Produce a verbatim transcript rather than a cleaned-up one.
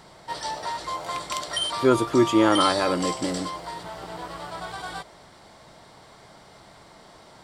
If it was a Poochyena, I have a nickname.